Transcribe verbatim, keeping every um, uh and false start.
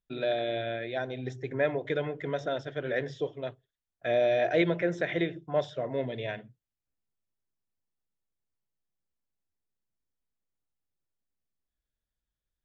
ال- يعني الاستجمام وكده ممكن مثلا اسافر العين السخنه. آه، اي مكان ساحلي في مصر عموما يعني.